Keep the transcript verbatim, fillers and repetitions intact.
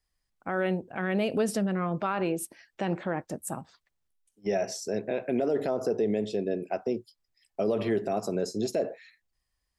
our, in, our innate wisdom in our own bodies then correct itself. Yes. And another concept they mentioned, and I think I would love to hear your thoughts on this, and just that